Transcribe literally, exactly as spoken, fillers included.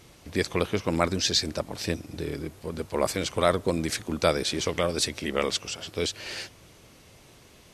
diez colegios con más de un sesenta por ciento de, de, de población escolar con dificultades y eso, claro, desequilibra las cosas. Entonces,